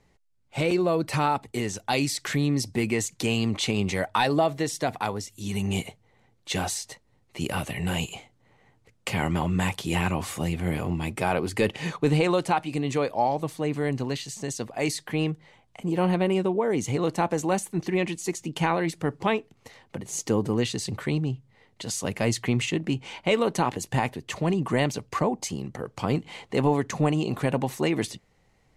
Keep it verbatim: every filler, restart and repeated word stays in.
Halo Top is ice cream's biggest game changer. I love this stuff. I was eating it just the other night. The caramel macchiato flavor. Oh my God, it was good. With Halo Top, you can enjoy all the flavor and deliciousness of ice cream, and you don't have any of the worries. Halo Top has less than three hundred sixty calories per pint, but it's still delicious and creamy, just like ice cream should be. Halo Top is packed with twenty grams of protein per pint. They have over twenty incredible flavors to